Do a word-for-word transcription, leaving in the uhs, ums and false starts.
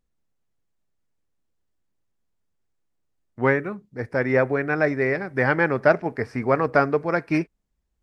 Bueno, estaría buena la idea. Déjame anotar porque sigo anotando por aquí.